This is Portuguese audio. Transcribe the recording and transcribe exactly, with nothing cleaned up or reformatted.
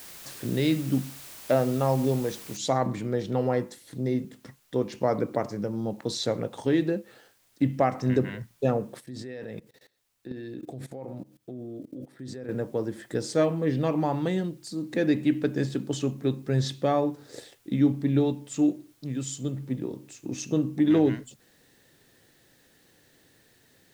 definido, ah, em algumas tu sabes, mas não é definido porque todos podem partir da mesma posição na corrida e partem da Uhum. posição que fizerem eh, conforme o, o que fizerem na qualificação, mas normalmente cada equipa tem sempre o seu piloto principal e o piloto e o segundo piloto. O segundo Uhum. piloto